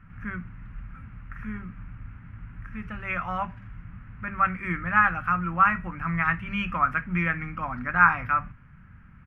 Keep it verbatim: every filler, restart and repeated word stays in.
คือคือคือจะเลย์ออฟเป็นวันอื่นไม่ได้หรอครับหรือว่าให้ผมทำงานที่นี่ก่อนสักเดือนหนึ่งก่อนก็ได้ครับ